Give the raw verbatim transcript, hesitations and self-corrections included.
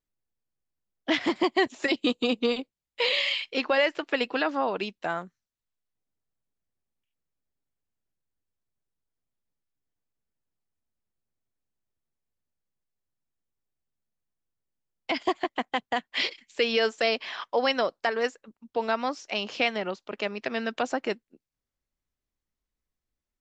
Sí. ¿Y cuál es tu película favorita? Sí, yo sé. O bueno, tal vez pongamos en géneros, porque a mí también me pasa que